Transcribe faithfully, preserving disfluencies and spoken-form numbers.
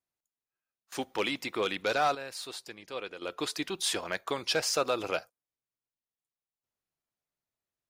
Fu politico liberale e sostenitore della Costituzione concessa dal re.